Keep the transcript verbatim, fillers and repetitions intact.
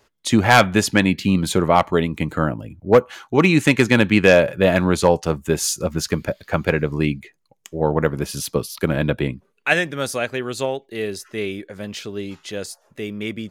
to have this many teams sort of operating concurrently? What what do you think is going to be the the end result of this of this comp- competitive league, or whatever this is supposed to going to end up being? I think the most likely result is they eventually just they maybe